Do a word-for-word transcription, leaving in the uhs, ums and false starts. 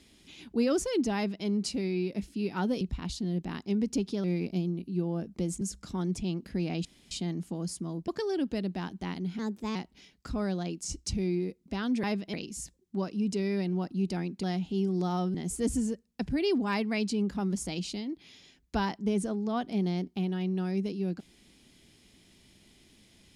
We also dive into a few other you're passionate about, in particular in your business content creation for small. Talk a little bit about that and how that correlates to boundaries, what you do and what you don't do. He loves this. This is a pretty wide-ranging conversation, but there's a lot in it, and I know that you're